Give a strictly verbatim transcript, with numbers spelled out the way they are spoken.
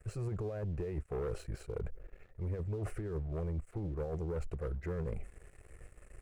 "This is a glad day for us," he said, "and we have no fear of wanting food all the rest of our journey."